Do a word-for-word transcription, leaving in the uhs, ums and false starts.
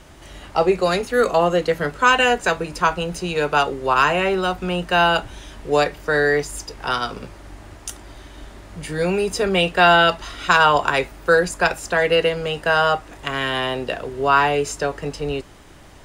I'll be going through all the different products. I'll be talking to you about why I love makeup, what first um, drew me to makeup, how I first got started in makeup, and why I still continue.